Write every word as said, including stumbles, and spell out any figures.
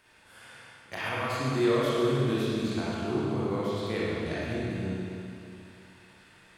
Ja, og sådan, det er også noget, du ved, sådan en slags logo, ikke også? Så skaber det der afhængighed.